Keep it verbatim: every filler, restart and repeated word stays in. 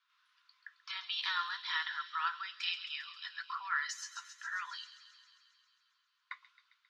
Debbie Allen had her Broadway debut in the chorus of Pearlie.